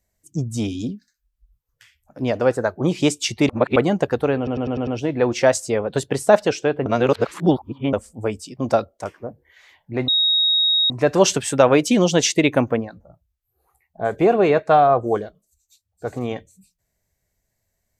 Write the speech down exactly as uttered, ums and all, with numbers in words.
идеи. Нет, давайте так. У них есть четыре компонента, которые нужны для участия. То есть представьте, что это войти. Ну так, так да. Для, для того, чтобы сюда войти, нужно четыре компонента. Первый – это воля. Как не